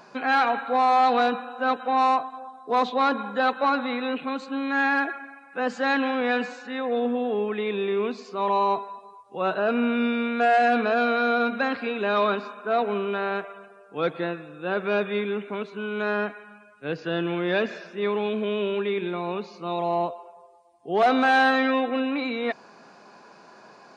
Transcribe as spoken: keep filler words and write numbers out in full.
أعطى واتقى وصدق بالحسنى فسنيسره لليسرى وأما من بخل واستغنى وكذب بالحسنى فسنيسره للعسرى وما يغني